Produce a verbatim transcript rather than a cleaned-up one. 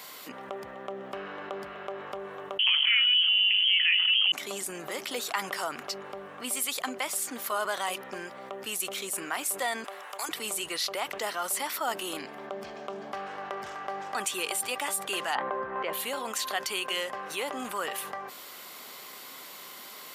Krisen wirklich ankommt, wie Sie sich am besten vorbereiten, wie Sie Krisen meistern und wie Sie gestärkt daraus hervorgehen. Und hier ist Ihr Gastgeber, der Führungsstratege Jürgen Wulff.